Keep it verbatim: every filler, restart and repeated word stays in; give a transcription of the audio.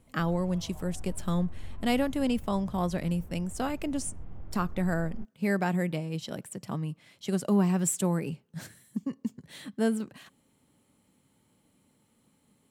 hour when she first gets home, and I don't do any phone calls or anything, so I can just talk to her, hear about her day. She likes to tell me, she goes, oh, I have a story. That's